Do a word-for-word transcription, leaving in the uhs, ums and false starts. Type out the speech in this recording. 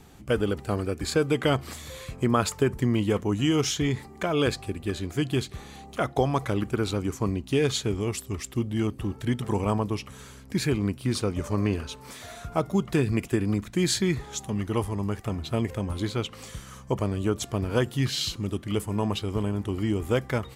πέντε λεπτά μετά τις έντεκα. Είμαστε έτοιμοι για απογείωση, καλές καιρικές συνθήκες και ακόμα καλύτερες ραδιοφωνικές εδώ στο στούντιο του τρίτου προγράμματος της ελληνικής ραδιοφωνίας. Ακούτε νυχτερινή πτήση, στο μικρόφωνο μέχρι τα μεσάνυχτα μαζί σας ο Παναγιώτης Παναγάκης, με το τηλέφωνο μας εδώ να είναι το δύο ένα μηδέν